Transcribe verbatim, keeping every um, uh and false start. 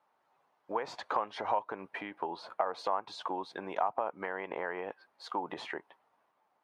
West Conshohocken pupils are assigned to schools in the Upper Merion Area School District.